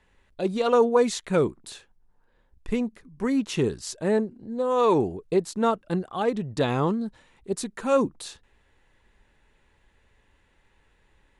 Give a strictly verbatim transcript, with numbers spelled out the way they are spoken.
a yellow waistcoat, pink breeches, and no, it's not an eiderdown, it's a coat.